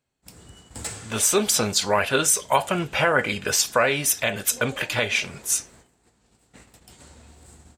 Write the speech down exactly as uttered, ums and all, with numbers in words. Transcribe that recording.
The Simpsons writers often parody this phrase and its implications.